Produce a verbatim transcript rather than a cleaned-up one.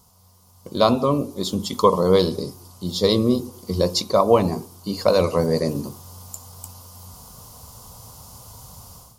Landon es un chico rebelde y Jamie es la chica buena, hija del reverendo.